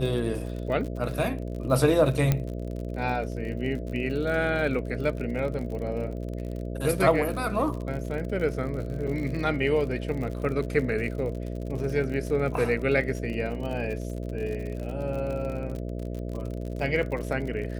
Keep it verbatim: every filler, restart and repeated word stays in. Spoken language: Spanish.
Eh, ¿Cuál? Arcane, la serie de Arcane. Ah, sí, vi, vi la, lo que es la primera temporada. Está buena, ¿no? Está interesante. Un amigo, de hecho, me acuerdo que me dijo, no sé si has visto una película que se llama, este, uh, Sangre por Sangre.